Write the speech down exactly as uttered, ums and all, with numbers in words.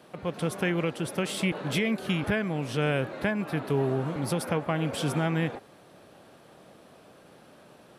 Podczas tej uroczystości, dzięki temu, że ten tytuł został pani przyznany,